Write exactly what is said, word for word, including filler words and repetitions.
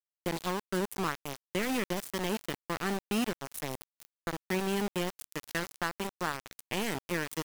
in Whole Foods Market. They're your destination for unbeatable sales, from premium gifts to show-stopping flowers and irresistible